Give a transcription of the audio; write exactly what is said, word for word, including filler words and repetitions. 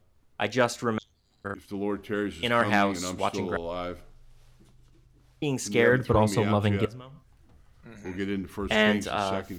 I just remember if the Lord tarries in our house and I'm watching still alive, being scared but also loving Gizmo. We'll get into first and uh,